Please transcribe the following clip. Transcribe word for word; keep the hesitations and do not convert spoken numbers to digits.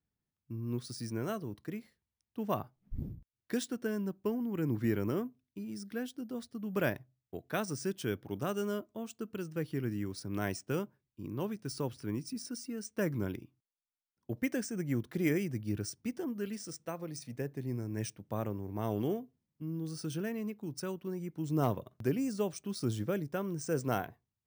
Но с изненада открих това. Къщата е напълно реновирана и изглежда доста добре. Оказа се, че е продадена още през две хиляди и осемнадесета и новите собственици са си я стегнали. Опитах се да ги открия и да ги разпитам дали са ставали свидетели на нещо паранормално, но за съжаление никой от селото не ги познава. Дали изобщо са живели там не се знае.